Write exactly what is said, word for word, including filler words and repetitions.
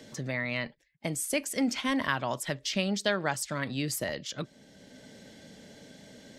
Delta variant, and six in ten adults have changed their restaurant usage.